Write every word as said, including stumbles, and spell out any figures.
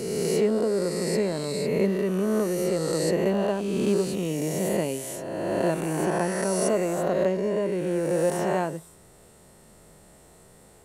en los océanos entre mil novecientos setenta y dos mil dieciséis. La principal causa de esta pérdida de biodiversidad